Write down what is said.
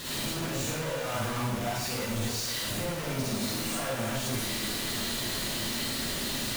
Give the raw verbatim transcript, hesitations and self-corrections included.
basket and just